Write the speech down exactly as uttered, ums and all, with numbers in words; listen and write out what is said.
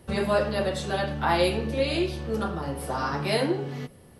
Wir wollten der Bachelorette eigentlich nur noch mal sagen,